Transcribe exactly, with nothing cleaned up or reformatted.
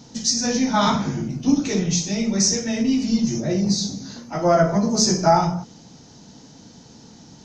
A gente precisa agir rápido. E tudo que a gente tem vai ser meme e vídeo. É isso. Agora, quando você está